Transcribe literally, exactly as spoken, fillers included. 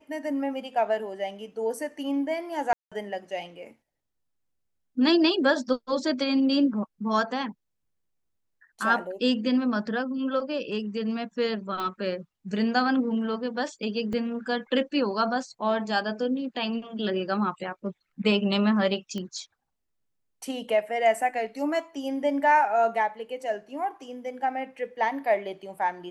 कितने दिन में मेरी कवर हो जाएंगी? दो से तीन दिन या ज्यादा दिन लग जाएंगे? नहीं नहीं, बस दो से तीन दिन बहु- बहुत है। आप चलो। एक दिन में मथुरा घूम लोगे, एक दिन में फिर वहां पे वृंदावन घूम लोगे। बस एक एक दिन का ट्रिप ही होगा बस, और ज्यादा तो नहीं टाइम लगेगा वहां पे आपको देखने में हर एक चीज। ठीक है, फिर ऐसा करती हूँ, मैं तीन दिन का गैप लेके चलती हूँ और तीन दिन का मैं ट्रिप प्लान कर लेती हूँ फैमिली